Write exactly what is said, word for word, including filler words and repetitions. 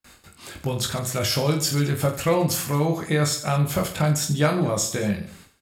Bundeskanzler Scholz will den Vertrauensvorbehalt erst am fünfzehnten Januar stellen.